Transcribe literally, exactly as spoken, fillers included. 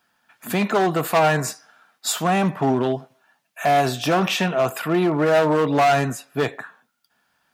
Finkel defines Swampoodle as junction of three railroad lines, Vic.